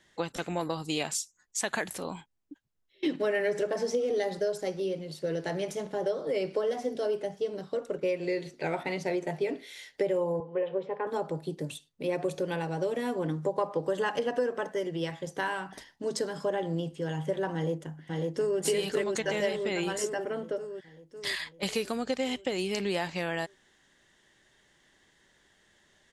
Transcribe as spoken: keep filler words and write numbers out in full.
Cuesta como dos días sacar todo. Bueno, en nuestro caso siguen las dos allí en el suelo. También se enfadó de ponlas en tu habitación mejor porque él él trabaja en esa habitación, pero las voy sacando a poquitos. Ella ha puesto una lavadora, bueno, poco a poco. Es la, es la peor parte del viaje. Está mucho mejor al inicio, al hacer la maleta. Vale, tú Sí, tienes es como que previsto te hacer la despedís. maleta pronto. Es que como que te despedís del viaje, ¿verdad?